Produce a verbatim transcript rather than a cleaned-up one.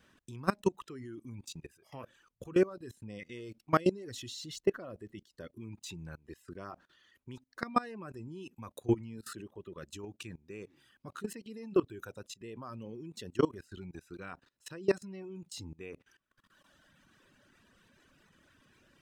今徳という運賃です。はい、これはですね、えーまあ、エーエヌエー が出資してから出てきた運賃なんですが、みっかまえまでに、まあ、購入することが条件で、まあ、空席連動という形で、まあ、あの運賃は上下するんですが、最安値運賃で